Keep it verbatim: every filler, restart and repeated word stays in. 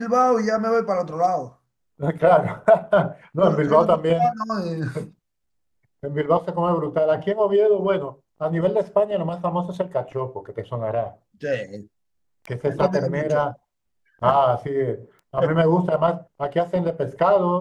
Bilbao y ya me voy para otro lado. Claro. No, en Bueno, soy Bilbao también. guipuzcoano y En Bilbao se come brutal. Aquí en Oviedo, bueno, a nivel de España lo más famoso es el cachopo, que te sonará, sí, que es esa eso me han dicho. ternera. Ah, sí, a mí me gusta. Además, aquí hacen de pescado